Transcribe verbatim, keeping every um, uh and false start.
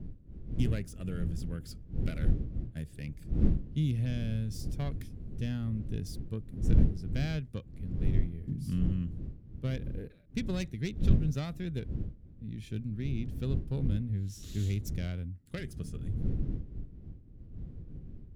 he likes other of his works better, I think. He has talked down this book and said it was a bad book in later years. Mm-hmm. But uh, people like the great children's author that you shouldn't read, Philip Pullman, who's who hates God and quite explicitly.